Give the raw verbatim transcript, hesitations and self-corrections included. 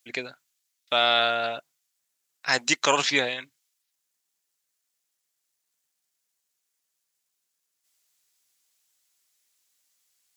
قبل كده، ف هديك قرار فيها يعني.